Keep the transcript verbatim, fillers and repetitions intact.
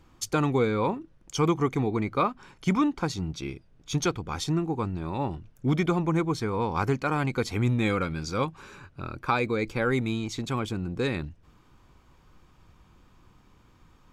맛있다는 거예요. 저도 그렇게 먹으니까 기분 탓인지 진짜 더 맛있는 것 같네요. 우디도 한번 해보세요. 아들 따라하니까 재밌네요 라면서 어, 카이고의 Carry Me 신청하셨는데